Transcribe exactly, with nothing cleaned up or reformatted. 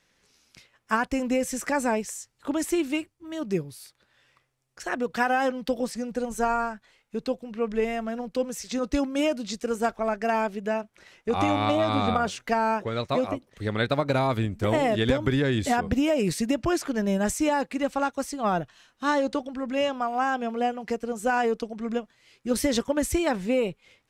a atender esses casais. Comecei a ver, meu Deus, sabe, o cara, eu não tô conseguindo transar, eu tô com um problema, eu não tô me sentindo, eu tenho medo de transar com ela grávida, eu tenho ah, medo de machucar. Quando ela tava, tenho... Porque a mulher tava grávida, então, é, e ele então, abria isso. É, abria isso. E depois que o neném nascia, eu queria falar com a senhora. Ah, eu tô com um problema lá, minha mulher não quer transar, eu tô com um problema. E, ou seja, comecei a ver